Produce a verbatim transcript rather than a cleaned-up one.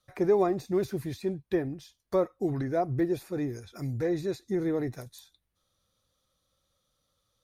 que deu anys no és suficient temps per oblidar velles ferides, enveges i rivalitats.